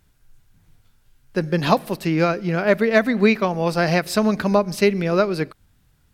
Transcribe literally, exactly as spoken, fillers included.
that have been helpful to you. Uh, you know, every every week almost, I have someone come up and say to me, "Oh, that was a